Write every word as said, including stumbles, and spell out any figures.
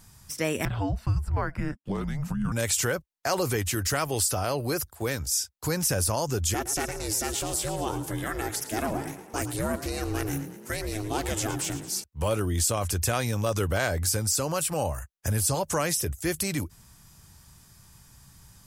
Stay at Whole Foods Market. Planning for your next trip? Elevate your travel style with Quince. Quince has all the jet-setting essentials you'll want for your next getaway, like European linen, premium luggage options, buttery soft Italian leather bags, and so much more. And it's all priced at fifty to